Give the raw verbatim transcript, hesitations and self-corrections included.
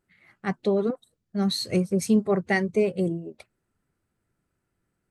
A todos nos es, es importante el,